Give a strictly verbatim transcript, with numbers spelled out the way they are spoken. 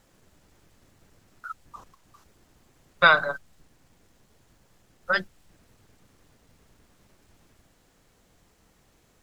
Cara, an-